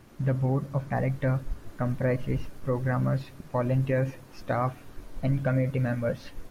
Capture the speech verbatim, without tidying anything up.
The board of directors comprises programmers, volunteers, staff, and community members.